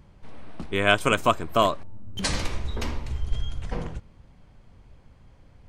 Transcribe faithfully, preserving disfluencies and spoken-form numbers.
Yeah, that's what I fucking thought.